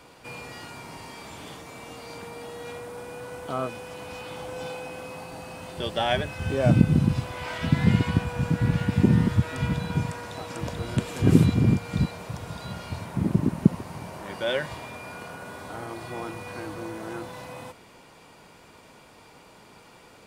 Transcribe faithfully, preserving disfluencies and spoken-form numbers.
Um, Still diving? Yeah. Any better? Um, one, trying to bring it around.